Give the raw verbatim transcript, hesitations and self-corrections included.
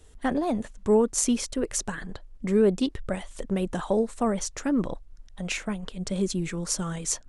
At length Broad ceased to expand, drew a deep breath that made the whole forest tremble, and shrank into his usual size.